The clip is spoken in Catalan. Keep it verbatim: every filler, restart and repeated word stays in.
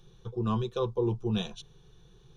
econòmica al Peloponès.